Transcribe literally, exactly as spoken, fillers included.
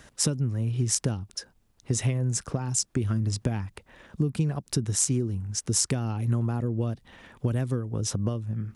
Suddenly he stopped, his hands clasped behind his back, looking up to the ceilings, the sky, no matter what, whatever was above him.